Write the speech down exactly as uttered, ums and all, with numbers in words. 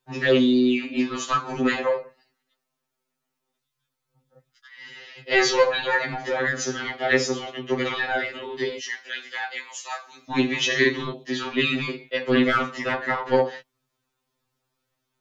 i lo saco numero e sono miglioramenti ragazzi per la palestra, soprattutto per allenare glutei, cioè praticare uno stacco in cui invece che tu ti sollevi e poi riparti da capo